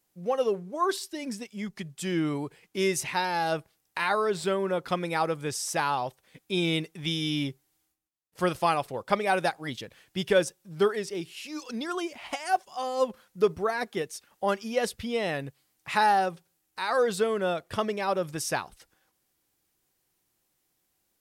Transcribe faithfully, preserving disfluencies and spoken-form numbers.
one of the worst things that you could do is have Arizona coming out of the South in the for the Final Four, coming out of that region, because there is a huge, nearly half of the brackets on E S P N have Arizona coming out of the South.